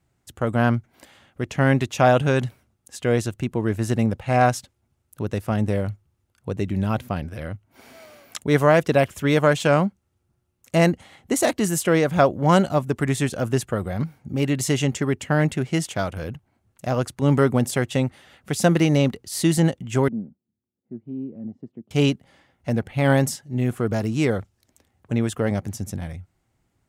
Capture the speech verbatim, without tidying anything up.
This program, Return to Childhood, stories of people revisiting the past, what they find there, what they do not find there. We have arrived at Act Three of our show. And this act is the story of how one of the producers of this program made a decision to return to his childhood. Alex Blumberg went searching for somebody named Susan Jordan, who he and his sister Kate and their parents knew for about a year when he was growing up in Cincinnati.